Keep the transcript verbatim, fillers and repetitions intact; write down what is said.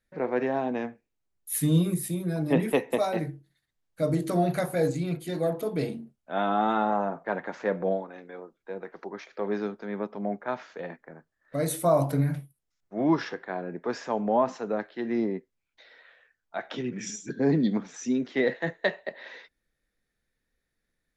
Para variar, né? Sim, sim, né? Nem me fale. Acabei de tomar um cafezinho aqui, agora tô bem. Ah, cara, café é bom, né, meu? Até daqui a pouco acho que talvez eu também vá tomar um café, cara. Faz falta, né? Puxa, cara, depois que você almoça, dá aquele, aquele desânimo, assim, que é.